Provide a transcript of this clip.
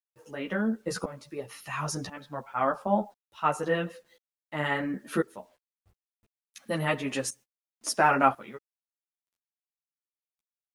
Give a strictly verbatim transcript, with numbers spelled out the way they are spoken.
later is going to be a thousand times more powerful, positive, and fruitful than had you just spouted off what you were.